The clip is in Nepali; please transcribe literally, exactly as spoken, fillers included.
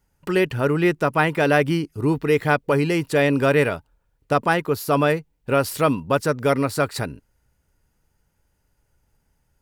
टेम्प्लेटहरूले तपाईँका लागि रूपरेखा पहिल्यै चयन गरेर तपाईँको समय र श्रम बचत गर्न सक्छन्।